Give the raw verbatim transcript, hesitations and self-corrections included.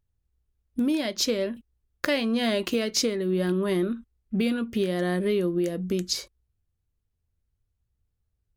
Mia acel ka inyayo ki acel i wi angwen bino pyera aryo wi abic.